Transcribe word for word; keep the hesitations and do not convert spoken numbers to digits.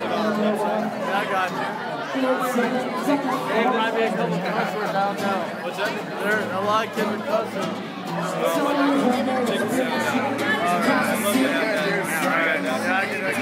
I got you. There might be a couple cuss words I don't know. What's that? There are a lot of kids with cussing. So,